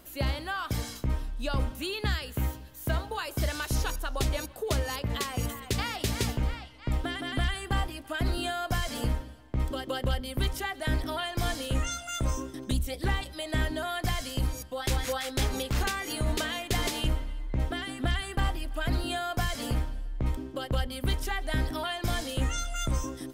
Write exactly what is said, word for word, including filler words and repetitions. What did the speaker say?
Yeah, you know, yo, D-Nice. Some boys say them a shot about them cool like ice. Hey, my, my body pon your body, but but body richer than oil money. Beat it like me now, no daddy. Boy, boy, make me call you my daddy. My my body pon your body, but body richer than oil money.